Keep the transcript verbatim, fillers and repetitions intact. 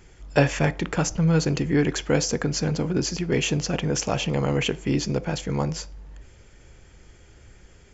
Affected customers interviewed expressed their concerns over the situation, citing the slashing of membership fees in the past few months.